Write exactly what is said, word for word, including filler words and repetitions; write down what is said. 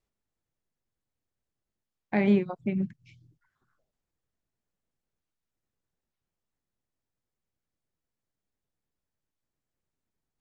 ايوه فهمت.